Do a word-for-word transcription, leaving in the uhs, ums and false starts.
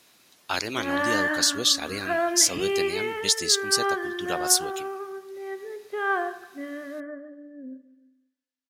Harreman handia daukazue sarean zaudetenean beste hizkuntza eta kultura batzuekin.